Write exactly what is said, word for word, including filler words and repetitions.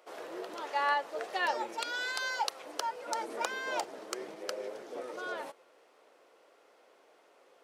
Come on, guys, let's go. U S A! Let's go, U S A!